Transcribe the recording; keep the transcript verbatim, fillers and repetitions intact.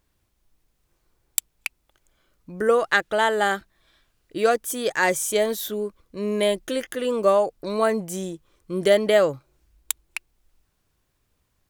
Blo aklala yoti asiensu nen kliklingo wandi ndendeo.